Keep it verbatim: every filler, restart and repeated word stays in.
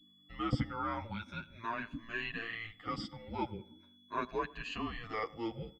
messing around with it, and I've made a custom level. I'd like to show you that level.